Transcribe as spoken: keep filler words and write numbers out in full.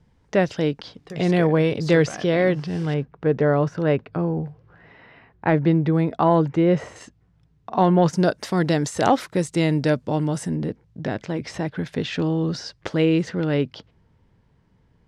That's like, they're in a way, they're scared, and like, but they're also like, oh, I've been doing all this almost not for themselves, because they end up almost in the, that like sacrificial place where like